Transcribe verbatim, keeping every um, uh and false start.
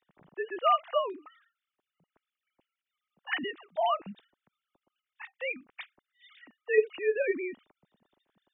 This is our code. And it's on. I think. Thank you, ladies.